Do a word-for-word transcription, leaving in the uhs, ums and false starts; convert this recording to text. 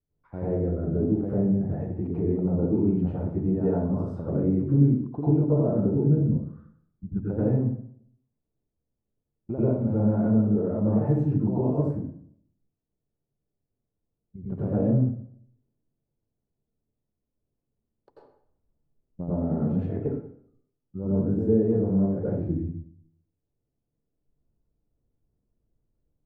حاجه بقى بدوق، فاهم، حته الكريمه، بدوق اللي مش عارف دي دي على ناقص ايه، طول كل مره انا بدوق منه. انت فاهم؟ لا فانا انا ما بحسش بالجوع اصلا. انت فاهم؟ ما مش فاكر. لما ازاي ايه لما عملت اكل دي.